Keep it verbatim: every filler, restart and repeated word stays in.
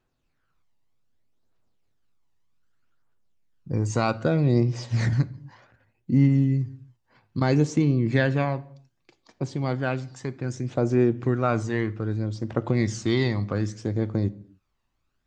Exatamente. E, mas assim, viajar, assim, uma viagem que você pensa em fazer por lazer, por exemplo, assim, para conhecer um país que você quer conhecer.